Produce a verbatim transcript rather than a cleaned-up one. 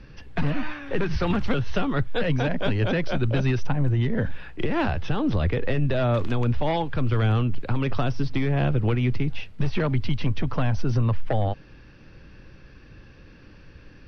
Yeah. It's so much for the summer. Exactly. It's actually the busiest time of the year. Yeah, it sounds like it. And uh, now when fall comes around, how many classes do you have and what do you teach? This year I'll be teaching two classes in the fall.